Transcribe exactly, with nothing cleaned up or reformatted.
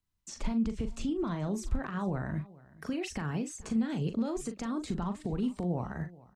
ten to fifteen miles per hour. Clear skies, tonight lows it down to about forty-four.